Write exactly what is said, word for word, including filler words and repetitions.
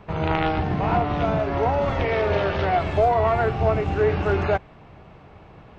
Miles rolling aircraft, four hundred twenty-three percent.